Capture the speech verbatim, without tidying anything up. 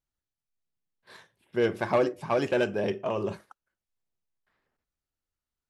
في في حوالي في حوالي ثلاث دقايق اه والله.